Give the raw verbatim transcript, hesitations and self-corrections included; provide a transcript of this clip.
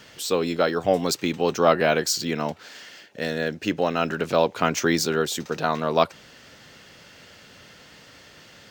So you got your homeless people, drug addicts, you know, and people in underdeveloped countries that are super down their luck.